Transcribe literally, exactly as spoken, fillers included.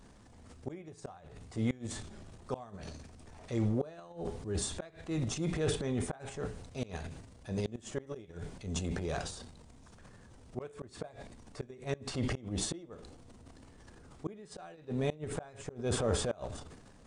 we decided to use Garmin, a well-respected G P S manufacturer and an industry leader in G P S. With respect to the N T P receiver, we decided to manufacture this ourselves